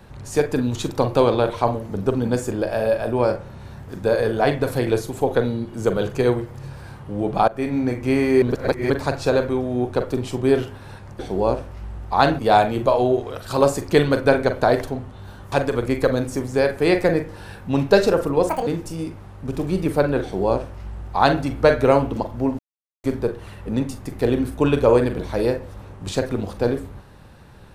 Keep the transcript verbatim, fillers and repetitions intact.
سياده المشير طنطاوي الله يرحمه من ضمن الناس اللي قالوها ده اللعيب ده فيلسوف، هو كان زملكاوي، وبعدين جه مدحت شلبي وكابتن شوبير الحوار عن يعني بقوا خلاص الكلمه الدارجه بتاعتهم، حد ما جه كمان سيف زاهر، فهي كانت منتشره في الوسط. انت بتجيدي فن الحوار، عندك باك جراوند مقبول جدا ان انت تتكلمي في كل جوانب الحياه بشكل مختلف.